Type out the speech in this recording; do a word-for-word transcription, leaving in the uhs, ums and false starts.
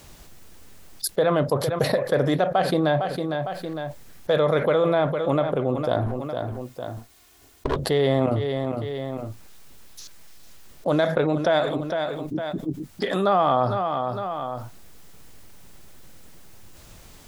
Espérame, porque Espérame, perdí la página, página, página. Pero recuerdo una, una pregunta. Una pregunta. Que, que, que, una pregunta. Una pregunta que, no, no, no.